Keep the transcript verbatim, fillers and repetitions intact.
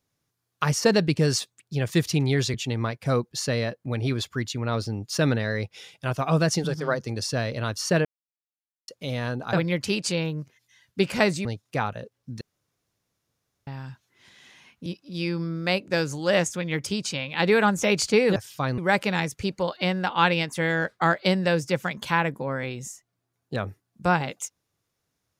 I said that because, you know, fifteen years ago, named Mike Cope say it when he was preaching when I was in seminary. And I thought, oh, that seems like mm-hmm. the right thing to say. And I've said it. And I, when you're teaching, because you got it. Yeah. You, you make those lists when you're teaching. I do it on stage too. Yeah, finally. You recognize people in the audience are, are in those different categories. Yeah. But